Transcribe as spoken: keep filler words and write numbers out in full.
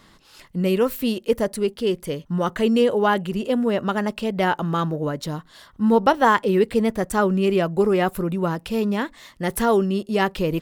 Nairobi ĩtatuĩkĩte mwaka-inĩ wa ngiri ĩmwe magana kenda ma mũgwanja. Mombasa ĩyũĩkaine ta taũni ĩrĩa ngũrũ ya bũrũri wa Kenya na taũni ya kerĩ